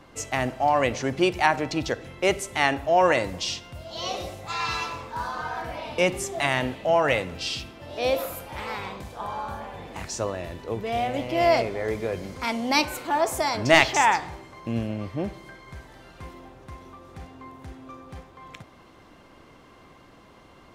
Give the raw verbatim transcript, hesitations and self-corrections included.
It's an orange. Repeat after teacher. It's an orange. It's an orange. It's an orange. Excellent. Okay. Very good. Very good. And next person. Next. Teacher. Mm-hmm.